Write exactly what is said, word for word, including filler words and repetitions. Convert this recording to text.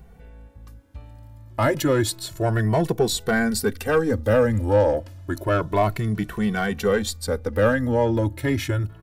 I-joists forming multiple spans that carry a bearing wall require blocking between I-joists at the bearing wall location